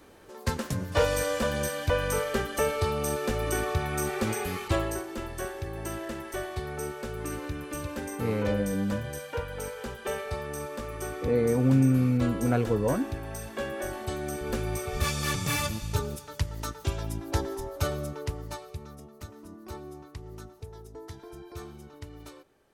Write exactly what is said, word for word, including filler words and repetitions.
Eh, eh, un, un algodón.